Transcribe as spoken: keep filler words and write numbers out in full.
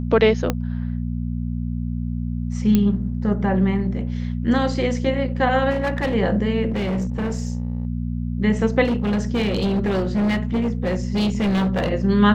por eso. Sí, totalmente. No, sí, es que cada vez la calidad de, de estas, de estas películas que introduce Netflix, pues sí se nota, es más